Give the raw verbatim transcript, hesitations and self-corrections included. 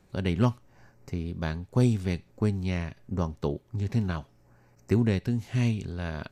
ở Đài Loan thì bạn quay về quê nhà đoàn tụ như thế nào? Tiểu đề thứ hai là